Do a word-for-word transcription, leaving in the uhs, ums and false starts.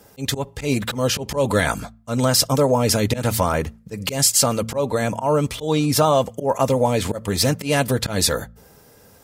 to a paid commercial program. Unless otherwise identified, the guests on the program are employees of or otherwise represent the advertiser.